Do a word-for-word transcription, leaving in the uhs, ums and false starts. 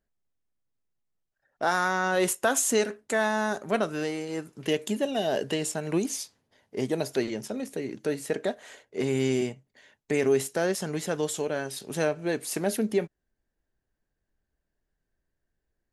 Ah, está cerca, bueno, de, de aquí de la de San Luis. Eh, yo no estoy en San Luis, estoy, estoy cerca. eh, pero está de San Luis a dos horas. O sea, eh, se me hace un tiempo.